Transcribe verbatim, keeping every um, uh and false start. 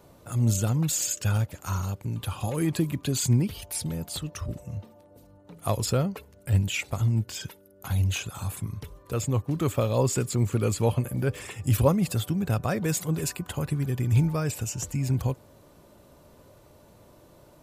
Am Samstagabend, heute gibt es nichts mehr zu tun, außer entspannt einschlafen. Das sind noch gute Voraussetzungen für das Wochenende. Ich freue mich, dass du mit dabei bist und es gibt heute wieder den Hinweis, dass es diesen Podcast